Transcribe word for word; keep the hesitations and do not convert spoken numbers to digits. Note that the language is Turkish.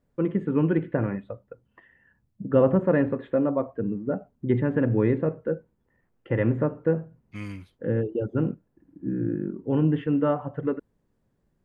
Son iki sezondur iki tane oyuncu sattı. Galatasaray'ın satışlarına baktığımızda geçen sene Boya'yı sattı. Kerem'i sattı. Hmm. Ee, yazın. Ee, onun dışında hatırladığım